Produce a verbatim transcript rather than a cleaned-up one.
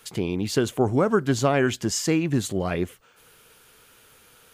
He says, for whoever desires to save his life